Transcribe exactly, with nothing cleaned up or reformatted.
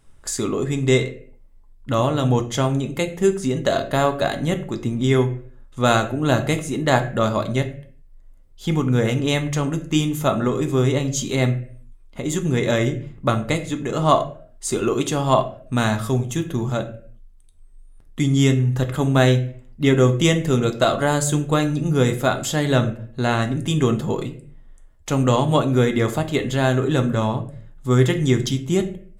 Sửa lỗi huynh đệ. Đó là một trong những cách thức diễn tả cao cả nhất của tình yêu và cũng là cách diễn đạt đòi hỏi nhất. Khi một người anh em trong đức tin phạm lỗi với anh chị em, hãy giúp người ấy bằng cách giúp đỡ họ, sửa lỗi cho họ mà không chút thù hận. Tuy nhiên, thật không may, điều đầu tiên thường được tạo ra xung quanh những người phạm sai lầm là những tin đồn thổi. Trong đó mọi người đều phát hiện ra lỗi lầm đó với rất nhiều chi tiết,